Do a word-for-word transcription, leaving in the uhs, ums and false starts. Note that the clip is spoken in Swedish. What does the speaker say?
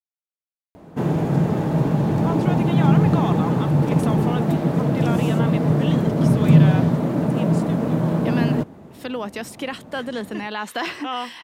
Vad tror du att det kan göra med galan? Att liksom från en Partille-arena med publik så är det ett instund? Ja, men förlåt, jag skrattade lite när jag läste. Ja.